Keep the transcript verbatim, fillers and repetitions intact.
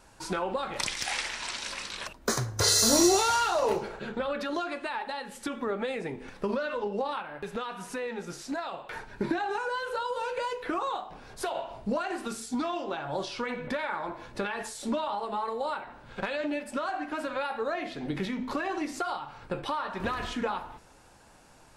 Snow bucket. Whoa! Now would you look at that? That is super amazing. The level of water is not the same as the snow. That, that, that's so fucking cool. So, why does the snow level shrink down to that small amount of water? And it's not because of evaporation, because you clearly saw the pod did not shoot off